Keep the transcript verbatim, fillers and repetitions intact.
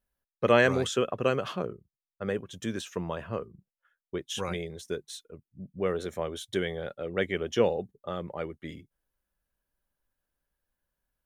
But I am right. also, but I'm at home. I'm able to do this from my home, which right. means that uh, whereas if I was doing a, a regular job, um, I would be